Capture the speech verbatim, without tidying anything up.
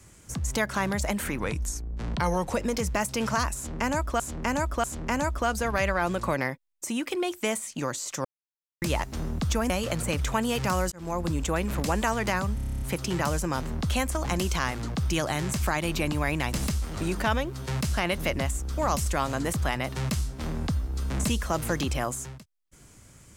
stair climbers, and free weights. Our equipment is best in class, and our clubs and our clubs and our clubs are right around the corner, so you can make this your strong yet. Join today and save twenty-eight dollars or more when you join for one dollar down, fifteen dollars a month. Cancel anytime. Deal ends Friday, January ninth. Are you coming? Planet Fitness. We're all strong on this planet. See club for details.